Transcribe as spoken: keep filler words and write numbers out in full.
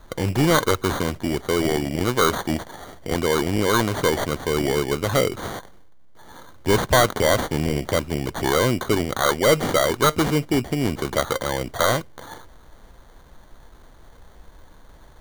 and do not represent the affiliated university and or any organization affiliated with the host. This podcast and any accompanying material, including our website, represent the opinions of Doctor Alan Pratt,